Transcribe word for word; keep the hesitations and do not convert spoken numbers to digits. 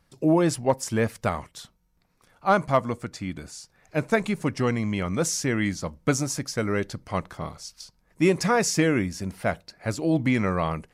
Always what's left out. I'm Pavlo Phitidis, and thank you for joining me on this series of Business Accelerator podcasts. The entire series, in fact, has all been around